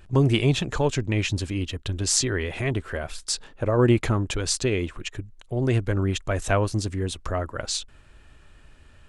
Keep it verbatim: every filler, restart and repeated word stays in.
Among the ancient cultured nations of Egypt and Assyria, handicrafts had already come to a stage which could only have been reached by thousands of years of progress.